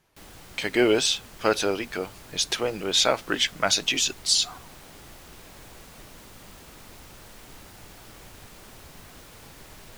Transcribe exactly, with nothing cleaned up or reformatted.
Caguas, Puerto Rico is twinned with Southbridge, Massachusetts.